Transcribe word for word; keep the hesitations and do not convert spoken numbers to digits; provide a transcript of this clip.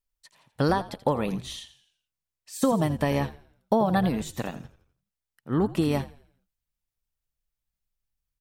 Blood Orange. Suomentaja Oona Nyström. Lukija